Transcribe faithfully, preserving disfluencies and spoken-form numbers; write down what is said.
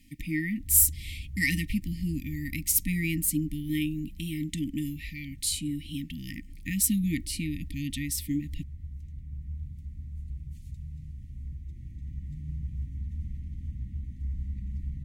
or parents or other people who are experiencing bullying and don't know how to handle it. I also want to apologize for my puppy.